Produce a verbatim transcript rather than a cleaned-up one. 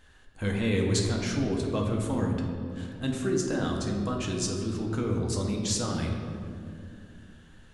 Her hair was cut short above her forehead and frizzed out in bunches of little curls on each side.